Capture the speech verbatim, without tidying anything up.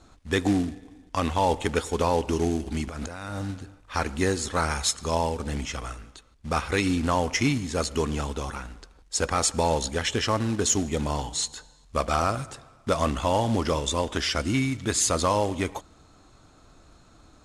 بگو آنها که به خدا دروغ می‌بندند هرگز رستگار نمی‌شوند، بهره ناچیز از دنیا دارند. سپس بازگشتشان به سوی ماست و بعد به آنها مجازات شدید به سزای